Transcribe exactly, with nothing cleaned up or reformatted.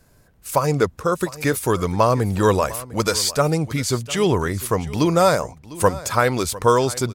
Find the perfect Find gift the perfect for the mom in your life with a stunning piece of jewelry from Blue Nile. From timeless pearls to